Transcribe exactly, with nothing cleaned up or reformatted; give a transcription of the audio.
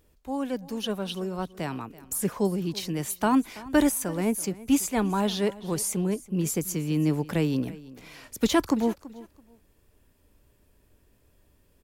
Погляд – дуже важлива тема – психологічний стан переселенців після майже восьми місяців війни в Україні. Спочатку був